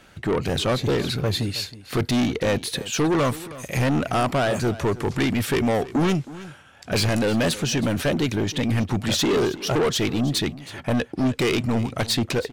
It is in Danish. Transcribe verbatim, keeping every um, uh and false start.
gjort deres opdagelse. Præcis. Fordi at Sokolov, han arbejdede på et problem i fem år uden, altså han lavede masseforsøg, man fandt ikke løsningen, han publicerede stort set ingenting. Han udgav ikke nogen artikler